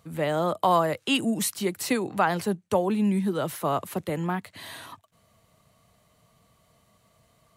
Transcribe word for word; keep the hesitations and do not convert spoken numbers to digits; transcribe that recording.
været. Og E U's direktiv var altså dårlige nyheder for, for Danmark.